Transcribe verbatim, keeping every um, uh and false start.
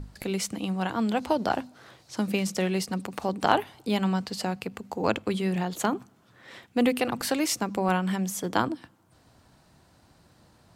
ska lyssna in våra andra poddar som finns där du lyssnar på poddar genom att du söker på Gård och djurhälsan. Men du kan också lyssna på vår hemsida